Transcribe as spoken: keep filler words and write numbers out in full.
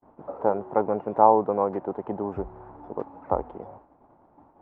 ten fragment metalu do nogi to taki duży, chyba taki.